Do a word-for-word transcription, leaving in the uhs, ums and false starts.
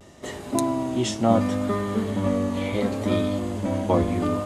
He's not healthy for you.